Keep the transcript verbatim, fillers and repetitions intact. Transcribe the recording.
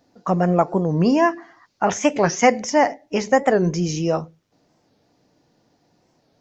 Com en l'economia, el segle setze és de transició.